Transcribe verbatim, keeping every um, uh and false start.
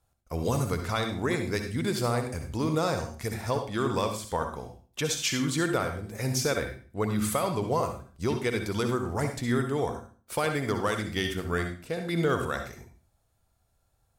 A one-of-a-kind ring that you design at Blue Nile can help your love sparkle. Just choose your diamond and setting. When you've found the one, you'll get it delivered right to your door. Finding the right engagement ring can be nerve-wracking.